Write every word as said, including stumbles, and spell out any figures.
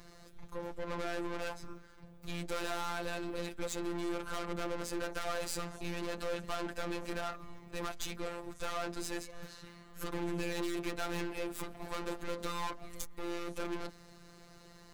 como por lograduras. Quito la ala, la explosión de New York, contando no se trataba de eso. Y venía todo el punk también, que era de más chico, nos gustaba, entonces fue como un devenir que también eh, fue cuando explotó, eh, terminó